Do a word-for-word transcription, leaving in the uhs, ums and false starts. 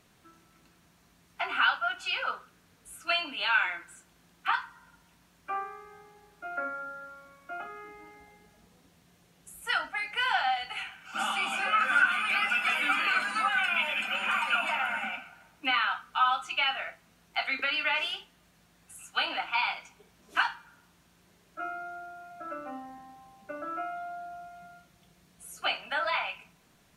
And how about you? Swing the arms. Hup. Super good. Now, all together. Everybody ready? Swing the head. Hup. Swing the leg.